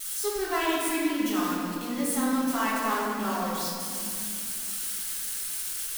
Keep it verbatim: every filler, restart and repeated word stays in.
So provided for you, John, in the sum of five thousand dollars.